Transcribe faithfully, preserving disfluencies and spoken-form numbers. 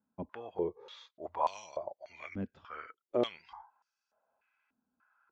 rapport euh, au bas, on va mettre euh, un.